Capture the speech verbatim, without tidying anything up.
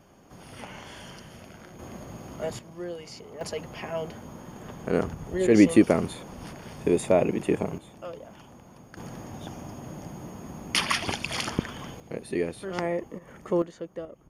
That's really, that's like a pound. I know. Really Should be safe. two pounds. If it was fat, it'd be two pounds. Oh, yeah. Alright, see you guys. Alright, cool, just hooked up.